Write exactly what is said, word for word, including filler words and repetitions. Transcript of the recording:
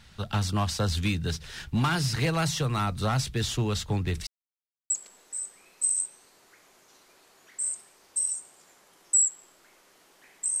as nossas vidas, mas relacionados às pessoas com deficiência.